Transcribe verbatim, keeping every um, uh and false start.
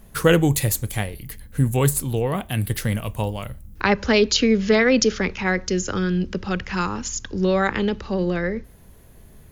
Incredible Tess McCaig, who voiced Laura and Katrina Apollo. I play two very different characters on the podcast, Laura and Apollo.